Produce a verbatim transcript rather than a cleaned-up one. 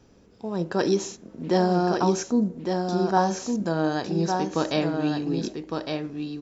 oh my God it's the our school give us the newspaper every week